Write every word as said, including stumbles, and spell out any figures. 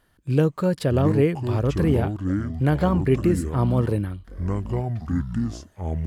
ᱞᱟᱹᱣᱠᱟᱹ ᱪᱟᱞᱟᱣ ᱨᱮ ᱵᱷᱟᱨᱚᱛ ᱨᱮᱭᱟᱜ ᱱᱟᱜᱟᱢ ᱵᱨᱤᱴᱤᱥ ᱟᱢᱚᱞ ᱨᱮᱱᱟᱜ